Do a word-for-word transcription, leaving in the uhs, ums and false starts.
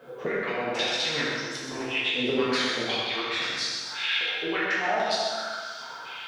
critical and testing and limitations amongst certain populations. When trials